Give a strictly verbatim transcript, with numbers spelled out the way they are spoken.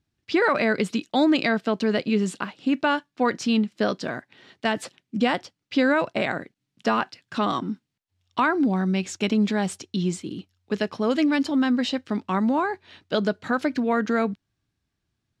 Puro Air is the only air filter that uses a HEPA fourteen filter. That's get puro air dot com. Armoire makes getting dressed easy. With a clothing rental membership from Armoire, build the perfect wardrobe